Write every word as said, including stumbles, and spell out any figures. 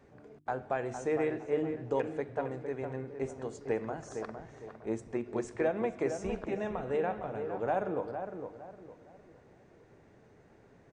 Al parecer él, él perfectamente bien en estos temas, este, y pues créanme que sí tiene madera para lograrlo.